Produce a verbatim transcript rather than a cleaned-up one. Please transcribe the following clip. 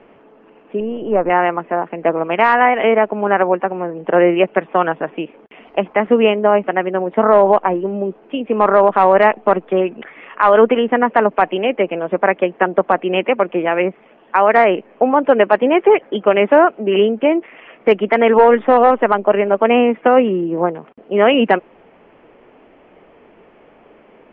Sí, y había demasiada gente aglomerada, era, era como una revuelta como dentro de diez personas así. Está subiendo, están habiendo mucho robo, hay muchísimos robos ahora porque ahora utilizan hasta los patinetes, que no sé para qué hay tantos patinetes, porque ya ves, ahora hay un montón de patinetes y con eso delinquen, se quitan el bolso, se van corriendo con eso y bueno, y no y también